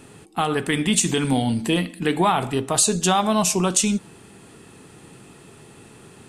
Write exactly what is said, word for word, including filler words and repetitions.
Alle pendici del monte le guardie passeggiavano sulla cinta